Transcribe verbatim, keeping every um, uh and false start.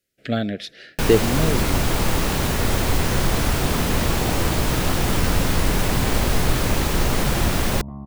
planets. They move.